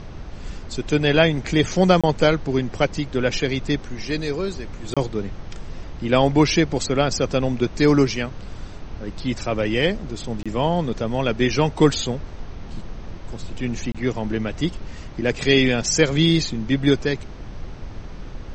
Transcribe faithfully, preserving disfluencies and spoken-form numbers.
se tenait là une clé fondamentale pour une pratique de la charité plus généreuse et plus ordonnée. Il a embauché pour cela un certain nombre de théologiens avec qui il travaillait de son vivant, notamment l'abbé Jean Colson, qui constitue une figure emblématique. Il a créé un service, une bibliothèque